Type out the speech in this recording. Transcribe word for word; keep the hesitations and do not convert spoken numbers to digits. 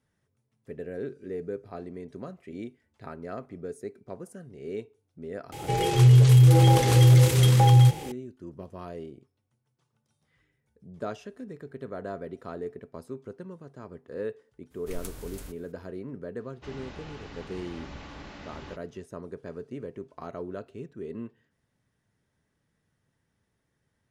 Federal labour පාර්ලිමේන්තු මන්ත්‍රී ටාන්යා පිබර්සෙක් පවසන්නේ මෙය අත්දැකිය යුතු බවයි. දශක දෙකකට වඩා වැඩි කාලයකට පසු ප්‍රථම වතාවට වික්ටෝරියානු පොලිස් නිලධාරීන් වැඩ වර්ජනයක නිරත වෙයි. ප්‍රාන්ත රාජ්‍ය සමග පැවති වැටුප් ආරවුලක් හේතුවෙන්